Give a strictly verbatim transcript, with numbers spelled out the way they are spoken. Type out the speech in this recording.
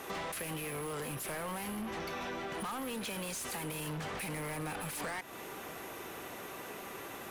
friendly rural environment, Mount Rinjani's stunning panorama of rock